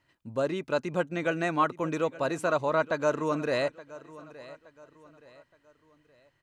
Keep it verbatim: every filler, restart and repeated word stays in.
ಬರೀ ಪ್ರತಿಭಟ್ನೆಗಳ್ನೇ ಮಾಡ್ಕೊಂಡಿರೋ ಪರಿಸರ ಹೋರಾಟಗಾರ್ರು ಅಂದ್ರೆ